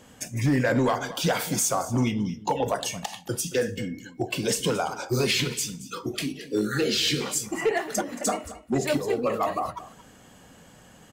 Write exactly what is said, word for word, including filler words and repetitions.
Dieu est la noire qui a fait ça, Noémie. Comment vas-tu? Petit L deux. Ok, reste là. Reste gentil. Ok, reste gentil. Ok, on va là-bas.